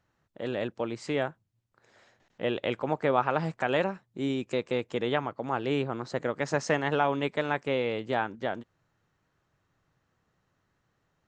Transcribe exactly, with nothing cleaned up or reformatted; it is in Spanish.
el, el policía, él, él como que baja las escaleras y que, que quiere llamar como al hijo, no sé, creo que esa escena es la única en la que ya, ya